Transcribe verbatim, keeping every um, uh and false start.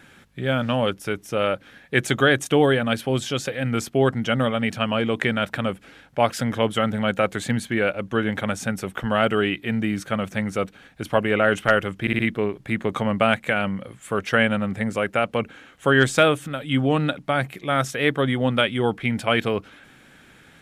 Yeah, no, it's it's uh, it's a great story, and I suppose just in the sport in general, anytime I look in at kind of boxing clubs or anything like that, there seems to be a, a brilliant kind of sense of camaraderie in these kind of things that is probably a large part of people people coming back um, for training and things like that. But for yourself, you won back last April, you won that European title.